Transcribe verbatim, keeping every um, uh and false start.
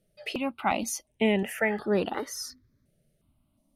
Peter Price and Frank Radice.